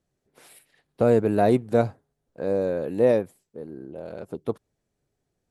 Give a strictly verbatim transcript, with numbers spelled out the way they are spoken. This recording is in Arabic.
طيب اللعيب ده آه لعب في ال- في التوب